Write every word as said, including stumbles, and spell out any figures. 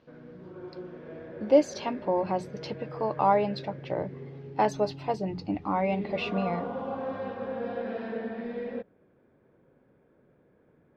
This temple has the typical Aryan structure, as was present in Aryan Kashmir.